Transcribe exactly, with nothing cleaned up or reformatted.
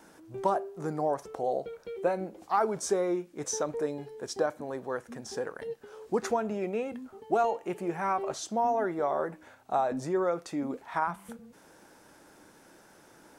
but the North Pole, then I would say it's something that's definitely worth considering. Which one do you need? Well, if you have a smaller yard, uh, zero to half